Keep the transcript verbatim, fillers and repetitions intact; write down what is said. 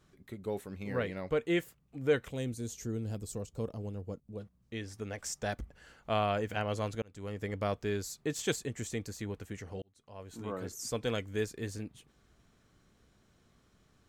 could go from here, right. you know. But if their claims is true and they have the source code, I wonder what, what is the next step. Uh, if Amazon's going to do anything about this, it's just interesting to see what the future holds. Obviously, because right. something like this isn't